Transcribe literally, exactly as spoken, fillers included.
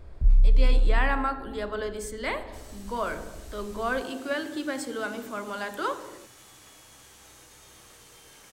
এতিয়া ইয়াৰ আমাক উলিয়াবলৈ দিছিলে গড় তো গড় ইকুৱেল কি পাইছিলো আমি ফৰ্মুলাটো